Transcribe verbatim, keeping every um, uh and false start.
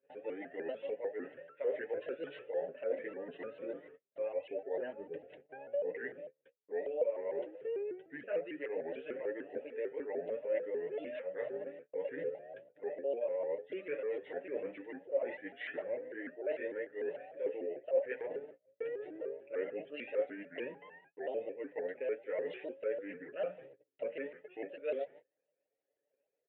我的一个社会家庭公司是从家庭公司是啊说过样子的，我觉得然后啊，比赛这边我就是把一个 COVID level 然后放一个机场啊 ，OK， 然后啊这边的场地我们就会挂一些墙，对，挂一些那个叫做照片啊，来布置一下这一边，然后我们会放一个假的树在这一边 ，OK， 所以这个。